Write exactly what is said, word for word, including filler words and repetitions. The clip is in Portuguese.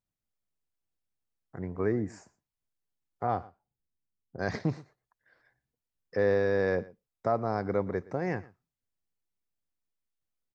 Em inglês? Ah, é, é, tá na Grã-Bretanha?